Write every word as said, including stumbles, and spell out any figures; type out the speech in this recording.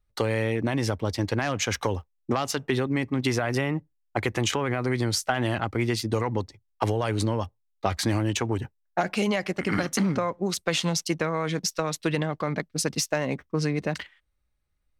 to je na nezaplatené, to je najlepšia škola. dvadsaťpäť odmietnutí za deň a keď ten človek na druhý deň vstane a príde ti do roboty a volajú znova, tak z neho niečo bude. A aké je nejaké také percento úspešnosti toho, že z toho studeného kontaktu sa ti stane exkluzivita?